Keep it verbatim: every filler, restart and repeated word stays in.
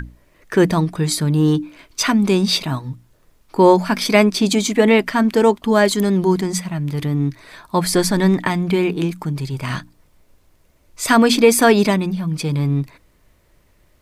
그 덩쿨손이 참된 실형, 고 확실한 지주 주변을 감도록 도와주는 모든 사람들은 없어서는 안 될 일꾼들이다. 사무실에서 일하는 형제는